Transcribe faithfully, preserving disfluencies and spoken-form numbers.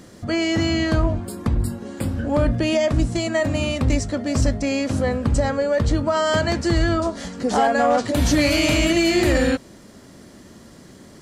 With you would be everything I need. This could be so different. Tell me what you wanna do, cause I know I can treat you.